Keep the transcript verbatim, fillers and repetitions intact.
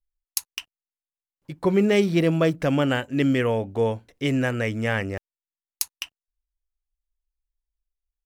ikũmi na igĩrĩ maita mana nĩ mĩrongo ĩna na inyanya.